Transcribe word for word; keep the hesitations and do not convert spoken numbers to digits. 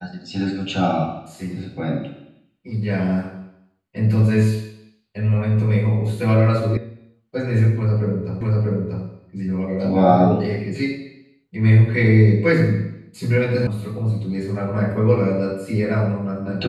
Así sí lo he escuchado, sí, ese cuento. Y ya, entonces, en un momento me dijo, ¿usted valora su vida? Pues me hizo como esa pregunta, que si yo valoraba mi vida, yo le Wow. dije que sí. Y me dijo que, pues, simplemente se mostró como si tuviese un arma de fuego, la verdad sí era un arma de